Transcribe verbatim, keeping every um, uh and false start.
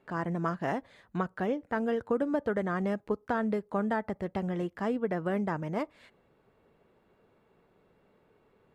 காரணமாக மக்கள் தங்கள் குடும்பத்துடனான புத்தாண்டு கொண்டாட்ட திட்டங்களை கைவிட வேண்டாம் என